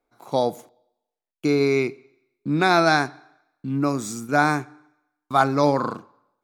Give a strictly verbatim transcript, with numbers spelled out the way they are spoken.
Job, que nada nos da valor